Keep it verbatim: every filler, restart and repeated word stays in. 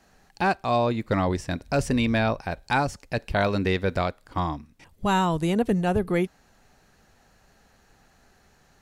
At all, you can always send us an email at ask at carol and david dot com. Wow, the end of another great